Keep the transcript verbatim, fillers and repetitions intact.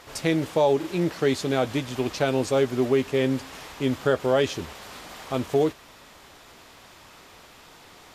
tenfold increase on our digital channels over the weekend in preparation. Unfortunately,